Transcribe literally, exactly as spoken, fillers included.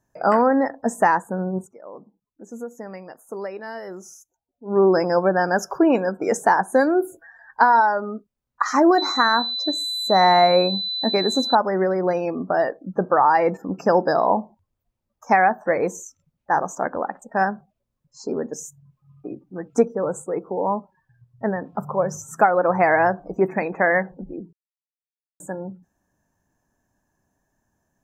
Own Assassin's Guild. This is assuming that Celaena is ruling over them as queen of the assassins. Um, I would have to say, okay, this is probably really lame, but the bride from Kill Bill, Cara Thrace, Battlestar Galactica, she would just be ridiculously cool. And then, of course, Scarlett O'Hara, if you trained her, would be and